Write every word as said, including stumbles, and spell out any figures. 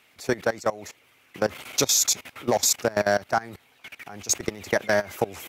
two days old. They've just lost their down and just beginning to get their full